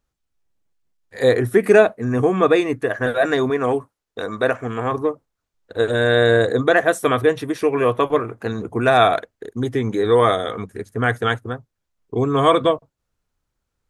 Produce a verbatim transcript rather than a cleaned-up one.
آه، الفكره ان هم باين الت- احنا بقالنا يومين اهو، يعني امبارح والنهارده. آه، امبارح اصلا ما كانش فيه شغل يعتبر، كان كلها ميتنج اللي هو اجتماع اجتماع اجتماع. والنهارده